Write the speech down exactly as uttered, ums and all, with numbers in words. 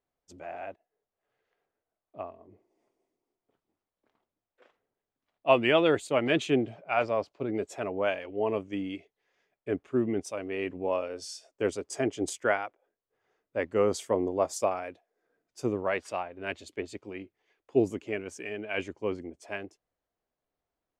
it's bad. Um, oh, the other, so I mentioned as I was putting the tent away, one of the improvements I made was there's a tension strap that goes from the left side to the right side, and that just basically pulls the canvas in as you're closing the tent.